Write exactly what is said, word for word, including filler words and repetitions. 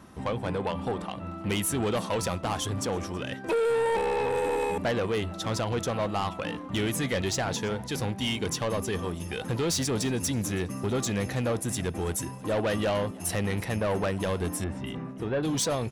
缓缓地往后躺，每次我都好想大声叫出来。By the way， 常常会撞到拉环，有一次赶着下车，就从第一个敲到最后一个。很多洗手间的镜子，我都只能看到自己的脖子，要弯腰才能看到弯腰的自己。走在路上。